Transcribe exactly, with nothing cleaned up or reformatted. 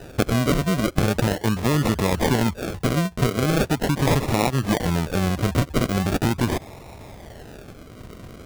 veränderten Wetter- und Wohnsituation bringen Corona-spezifische Fragen wie einen engen Kontakt zu einem